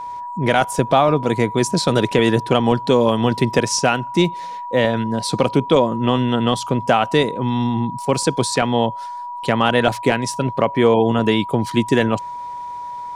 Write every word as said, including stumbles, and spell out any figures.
Grazie Paolo, perché queste sono delle chiavi di lettura molto, molto interessanti, ehm, soprattutto non, non scontate. Um, forse possiamo chiamare l'Afghanistan proprio uno dei conflitti del nostro